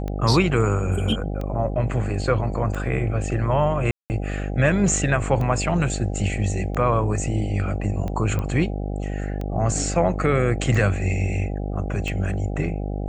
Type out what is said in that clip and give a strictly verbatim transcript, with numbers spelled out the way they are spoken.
Ah oui, le on on pouvait se rencontrer facilement et même si l'information ne se diffusait pas aussi rapidement qu'aujourd'hui, on sent que qu'il y avait un peu d'humanité.